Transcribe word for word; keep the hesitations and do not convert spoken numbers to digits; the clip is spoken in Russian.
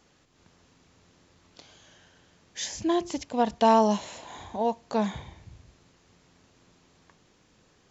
шестнадцать кварталов окко